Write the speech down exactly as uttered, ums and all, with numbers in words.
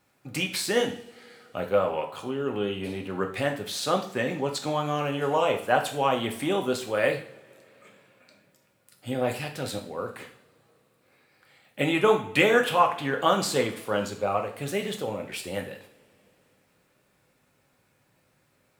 deep sin. Like, oh, well, clearly you need to repent of something. What's going on in your life? That's why you feel this way. And you're like, that doesn't work. And you don't dare talk to your unsaved friends about it because they just don't understand it.